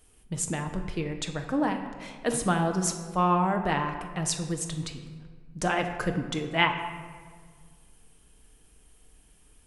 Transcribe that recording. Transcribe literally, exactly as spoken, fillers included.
Miss Mapp appeared to recollect and smiled as far back as her wisdom teeth. Diva couldn't do that.